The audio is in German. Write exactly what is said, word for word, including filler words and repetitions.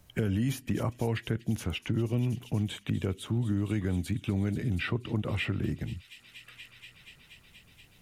Er ließ die Abbaustätten zerstören und die dazugehörigen Siedlungen in Schutt und Asche legen.